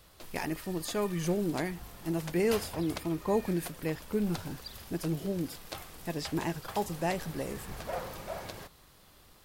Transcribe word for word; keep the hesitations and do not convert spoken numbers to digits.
Ja, en ik vond het zo bijzonder. En dat beeld van, van een kokende verpleegkundige met een hond, ja, dat is me eigenlijk altijd bijgebleven.